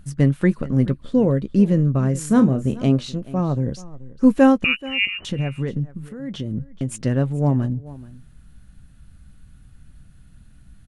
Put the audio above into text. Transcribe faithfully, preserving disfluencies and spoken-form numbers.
has been frequently deplored even by some of the ancient fathers, who felt that should have written virgin instead of woman.